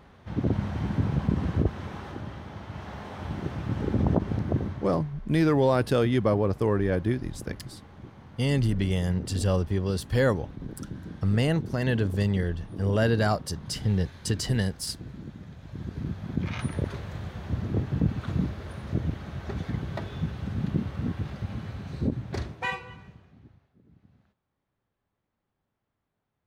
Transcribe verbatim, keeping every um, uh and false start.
Well, neither will I tell you by what authority I do these things. And he began to tell the people this parable. A man planted a vineyard and let it out to, tenant, to tenants.